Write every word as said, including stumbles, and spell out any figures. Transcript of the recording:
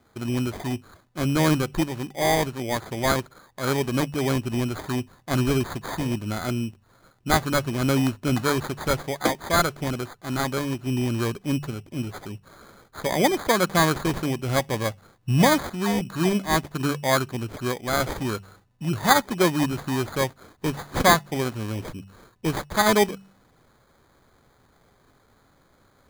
into the industry, and knowing that people from all different walks of life are able to make their way into the industry and really succeed. And, and not for nothing, I know you've been very successful outside of cannabis and now they're making the inroad into the industry. So I want to start a conversation with the help of a must-read Green Entrepreneur article that you wrote last year. You have to go read this for yourself. It's chock full of information. It's titled